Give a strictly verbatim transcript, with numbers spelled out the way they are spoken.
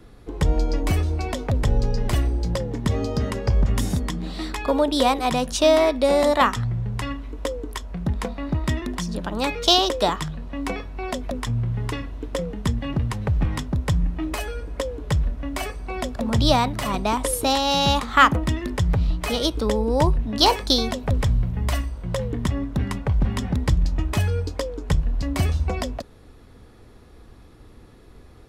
Kemudian ada cedera. Bahasa Jepangnya kega. Kemudian ada sehat, yaitu genki.